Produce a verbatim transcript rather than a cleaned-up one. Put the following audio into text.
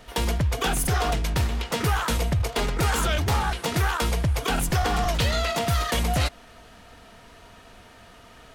Let's go. Ra, ra. Say what? Ra. Let's go.